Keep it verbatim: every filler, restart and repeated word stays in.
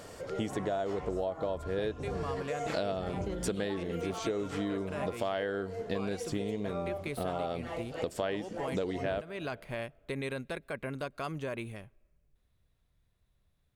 He's the guy with the walk-off hit. Uh, it's amazing. It just shows you the fire in this team and uh, the fight that we have.